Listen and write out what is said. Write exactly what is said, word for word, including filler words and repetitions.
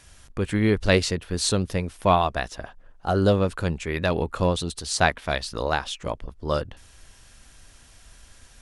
but we replace it with something far better, a love of country that will cause us to sacrifice the last drop of blood.